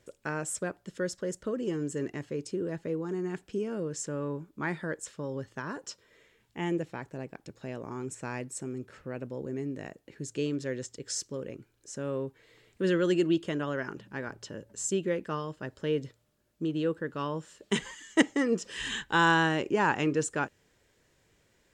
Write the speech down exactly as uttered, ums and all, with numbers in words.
uh, swept the first place podiums in F A two, F A one, and F P O. So my heart's full with that. And the fact that I got to play alongside some incredible women that whose games are just exploding. So it was a really good weekend all around. I got to see great golf. I played mediocre golf and uh, yeah, and just got